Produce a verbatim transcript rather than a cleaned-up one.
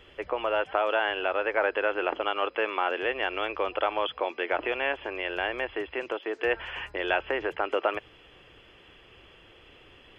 Cómoda hasta ahora en la red de carreteras de la zona norte madrileña. No encontramos complicaciones ni en la eme seiscientos siete, en la seis están totalmente